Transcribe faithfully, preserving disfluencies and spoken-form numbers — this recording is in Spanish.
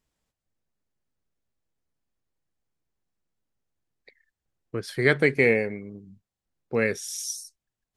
Pues fíjate que, mm, pues,